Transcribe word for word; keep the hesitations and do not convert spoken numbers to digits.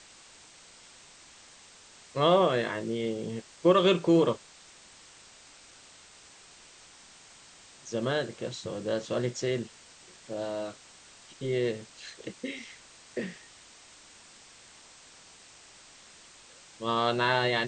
اه يعني كوره غير كوره. زمالك يا اسطى، ده سؤال يتسأل. ف في إيه؟ ما انا يعني